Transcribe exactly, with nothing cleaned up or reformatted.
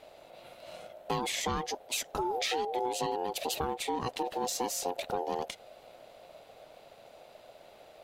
É um sódio escondido nos alimentos, principalmente aquilo que você sempre condena.